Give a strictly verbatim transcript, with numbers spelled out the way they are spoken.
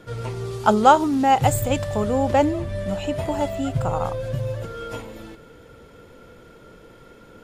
اللهم أسعد قلوبا نحبها فيك.